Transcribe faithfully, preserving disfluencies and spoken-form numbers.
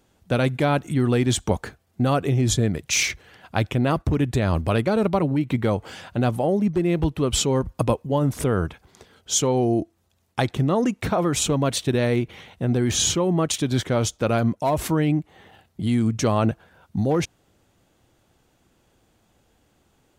that I got your latest book, Not in His Image. I cannot put it down, but I got it about a week ago, and I've only been able to absorb about one third. So I can only cover so much today, and there is so much to discuss that I'm offering you, John, more